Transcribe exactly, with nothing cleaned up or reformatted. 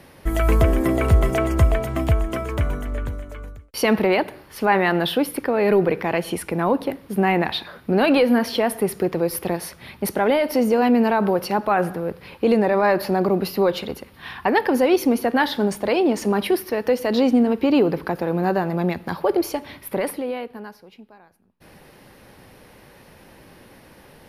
Всем привет! С вами Анна Шустикова и рубрика о российской науке «Знай наших». Многие из нас часто испытывают стресс, не справляются с делами на работе, опаздывают или нарываются на грубость в очереди. Однако в зависимости от нашего настроения, самочувствия, то есть от жизненного периода, в котором мы на данный момент находимся, стресс влияет на нас очень по-разному.